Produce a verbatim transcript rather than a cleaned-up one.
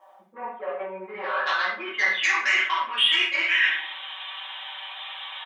Donc, il y organisait un indice, bien sûr, mais embauché.